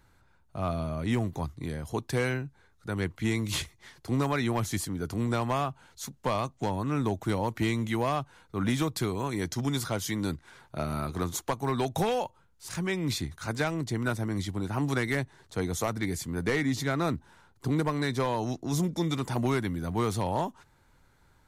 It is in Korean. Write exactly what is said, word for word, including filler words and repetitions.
아, 이용권, 예, 호텔, 그 다음에 비행기, 동남아를 이용할 수 있습니다. 동남아 숙박권을 놓고요. 비행기와 리조트, 예, 두 분이서 갈 수 있는, 아, 그런 숙박권을 놓고, 삼행시, 가장 재미난 삼행시 보내서 한 분에게 저희가 쏴드리겠습니다. 내일 이 시간은 동네방네 저 웃음꾼들은 다 모여야 됩니다. 모여서